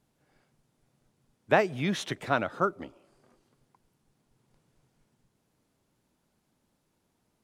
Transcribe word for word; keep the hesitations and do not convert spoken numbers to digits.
That used to kind of hurt me.